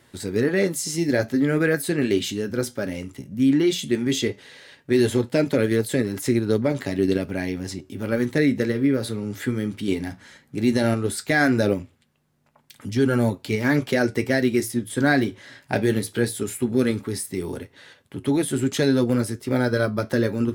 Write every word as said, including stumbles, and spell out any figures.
Lo sapere Renzi, si tratta di un'operazione lecita, trasparente. Di illecito invece vedo soltanto la violazione del segreto bancario e della privacy. I parlamentari di Italia Viva sono un fiume in piena, gridano allo scandalo, giurano che anche alte cariche istituzionali abbiano espresso stupore in queste ore. Tutto questo succede dopo una settimana della battaglia condotta